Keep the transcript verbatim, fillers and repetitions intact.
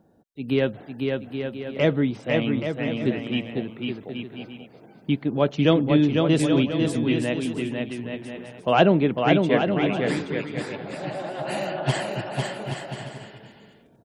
to give, to give, give everything, everything to the people. To the people. You could, what you don't do you don't this week, this week, next week, next week. Well, I don't get a preach every week.